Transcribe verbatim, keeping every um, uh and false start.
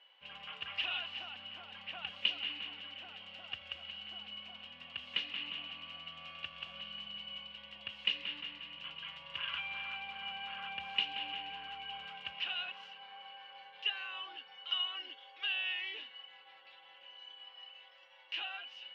Cut down on me. Cut.